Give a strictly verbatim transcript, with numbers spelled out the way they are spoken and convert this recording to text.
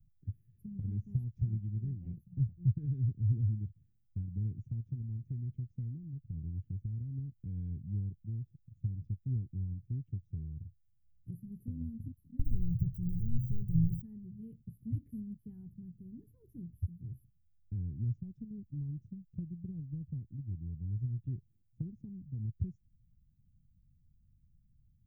Böyle salçalı gibi değil de olabilir. Yani böyle salçalı mantı yemeyi çok sevmem de kavrulmuş vesaire ama e, yoğurtlu, sarımsaklı yoğurtlu mantıyı çok seviyorum. E, salçalı mantı üstüne de yoğurt atılıyor. Aynı şeye dönüyor. Sadece üstüne kırmızı yağ atmak yerine salçalı pişiriyorsun. E, ya salçalı mantının tadı biraz daha farklı geliyor bana. Sanki sanırsam domates